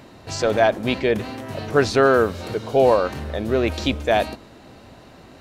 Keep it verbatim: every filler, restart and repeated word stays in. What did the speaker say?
so that we could preserve the core and really keep that